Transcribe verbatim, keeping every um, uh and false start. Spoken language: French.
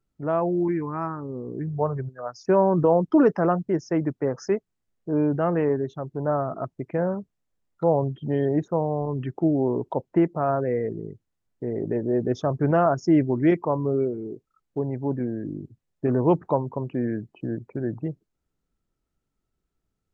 là où il y aura euh, une bonne rémunération. Donc, tous les talents qui essayent de percer euh, dans les, les championnats africains, bon, euh, ils sont du coup euh, cooptés par les, les, les, les- les championnats assez évolués comme euh, au niveau de, de l'Europe, comme, comme tu, tu, tu le dis.